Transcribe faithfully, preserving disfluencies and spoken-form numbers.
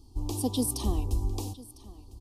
such as time.